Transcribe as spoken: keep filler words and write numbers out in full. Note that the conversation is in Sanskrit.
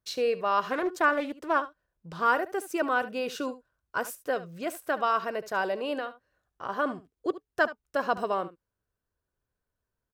पक्षे वाहनं चालयित्वा भारतस्य मार्गेषु अस्तव्यस्तवाहनचालनेन अहम् उत्तप्तः भवामि।